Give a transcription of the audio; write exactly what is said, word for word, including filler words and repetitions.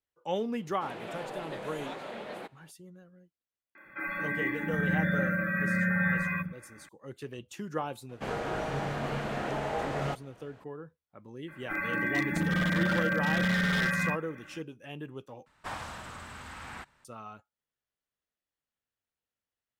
only drive, a touchdown break. Am I seeing that right? Okay, no, they had the. This is wrong. That's wrong. That's the score. Okay, they had two drives in the third. Two drives in the third quarter, I believe. Yeah, they had the one that's the three-play drive. It started. That should have ended with the. Uh,